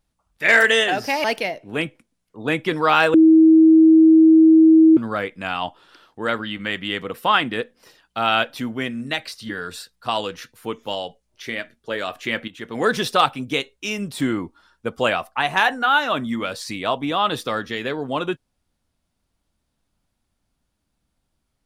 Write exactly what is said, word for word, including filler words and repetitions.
There it is. Okay, I like it. Link, Lincoln Riley right now, wherever you may be able to find it, uh, to win next year's college football champ playoff championship. And we're just talking get into the playoff. I had an eye on U S C. I'll be honest, R J. They were one of the